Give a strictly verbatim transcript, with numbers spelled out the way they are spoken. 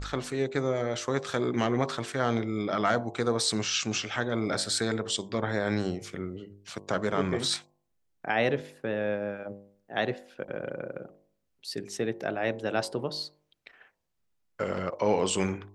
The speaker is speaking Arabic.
خلفية كده شوية خل... معلومات خلفية عن الألعاب وكده، بس مش مش الحاجة الأساسية اللي بصدرها يعني في ال... في التعبير عن اوكي. نفسي. عارف آه، عارف آه، سلسلة ألعاب ذا لاست اوف اس؟ اه، آه، أظن.